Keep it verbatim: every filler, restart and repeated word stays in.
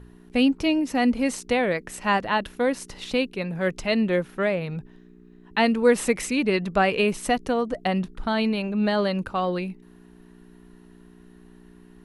Faintings and hysterics had at first shaken her tender frame, and were succeeded by a settled and pining melancholy.